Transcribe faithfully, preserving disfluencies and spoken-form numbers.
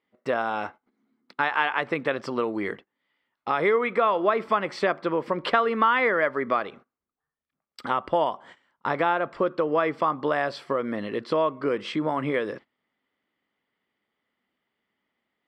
Uh, I, I, I think that it's a little weird. Uh, here we go. Wife unacceptable from Kelly Meyer, everybody. Uh, Paul, I got to put the wife on blast for a minute. It's all good. She won't hear this.